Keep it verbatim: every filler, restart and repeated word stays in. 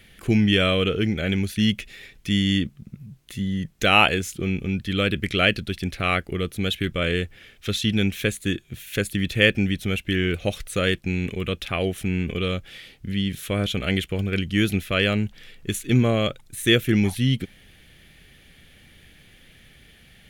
Cumbia oder irgendeine Musik, die, die da ist und, und die Leute begleitet durch den Tag, oder zum Beispiel bei verschiedenen Festi- Festivitäten, wie zum Beispiel Hochzeiten oder Taufen oder wie vorher schon angesprochen religiösen Feiern, ist immer sehr viel Musik.